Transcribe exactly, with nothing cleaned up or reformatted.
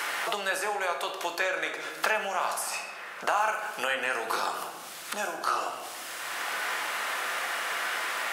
Dumnezeului Atotputernic, tremurați. Dar noi ne rugăm. Ne rugăm.